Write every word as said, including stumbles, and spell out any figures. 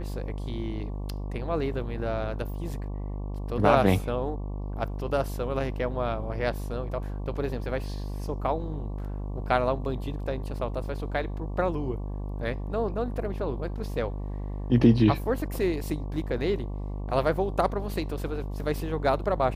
é que tem uma lei também da, da física, que toda ação, a, toda ação ela requer uma, uma reação e tal. Então, por exemplo, você vai socar um, um cara lá, um bandido que tá indo te assaltar, você vai socar ele pro, pra lua, né? Não, não literalmente pra lua, mas pro céu. Entendi. A força que você, você implica nele, ela vai voltar pra você, então você, você vai ser jogado pra baixo.